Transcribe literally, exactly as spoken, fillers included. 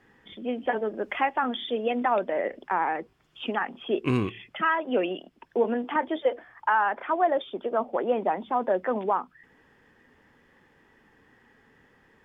实际叫做开放式烟道的呃取暖器。嗯，它有一我们它就是呃它为了使这个火焰燃烧得更旺。